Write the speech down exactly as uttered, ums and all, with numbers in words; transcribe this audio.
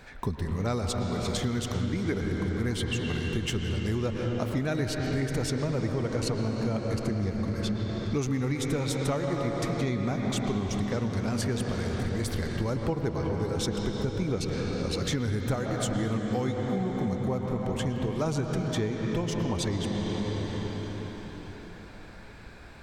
Continuará las conversaciones con líderes del Congreso sobre el techo de la deuda a finales de esta semana, dijo la Casa Blanca este miércoles. Los minoristas Target y T J Maxx pronosticaron ganancias para el trimestre actual por debajo de las expectativas. Las acciones de Target subieron hoy uno coma cuatro por ciento, las de T J dos coma seis por ciento.